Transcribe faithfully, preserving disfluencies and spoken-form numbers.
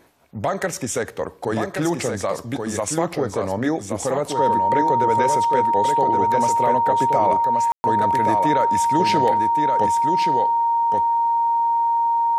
Bankarski sektor, koji je ključan za, za svaku ekonomiju, u Hrvatskoj je preko devedeset pet posto u rukama stranog kapitala, koji nam kreditira isključivo